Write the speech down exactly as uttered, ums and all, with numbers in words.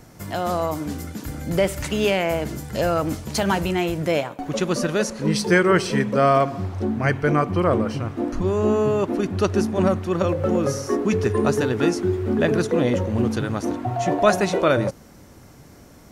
uh, descrie uh, cel mai bine ideea. Cu ce vă servesc? Niște roșii, dar mai pe natural, așa. Pă, păi toate spun natural, boss. Uite, astea le vezi? Le-am crescut noi aici cu mânuțele noastre. Și pe astea și pe alea din